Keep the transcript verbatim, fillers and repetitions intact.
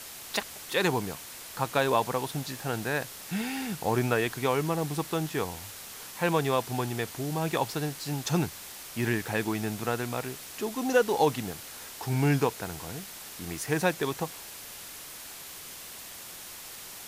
쫙 째려보며 가까이 와보라고 손짓하는데 어린 나이에 그게 얼마나 무섭던지요. 할머니와 부모님의 보호막이 없어진 저는 이를 갈고 있는 누나들 말을 조금이라도 어기면 국물도 없다는 걸 이미 세 살 때부터